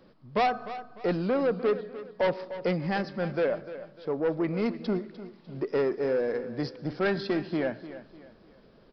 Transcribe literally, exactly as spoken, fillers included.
but a little bit of enhancement there. So what we need to uh, uh, differentiate here